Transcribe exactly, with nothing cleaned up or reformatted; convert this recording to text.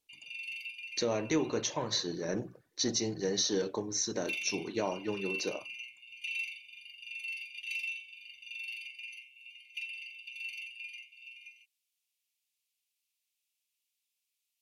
这六个创始人至今仍是公司的主要拥有者。